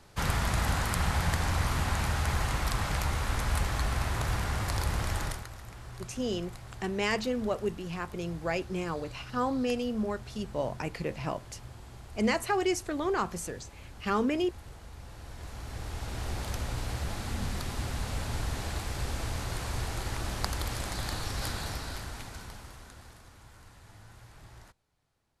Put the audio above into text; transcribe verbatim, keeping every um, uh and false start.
Teen, imagine what would be happening right now with how many more people I could have helped. And that's how it is for loan officers. How many